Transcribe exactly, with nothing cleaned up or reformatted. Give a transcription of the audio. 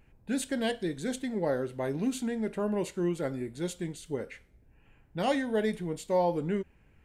Disconnect the existing wires by loosening the terminal screws on the existing switch. Now you're ready to install the new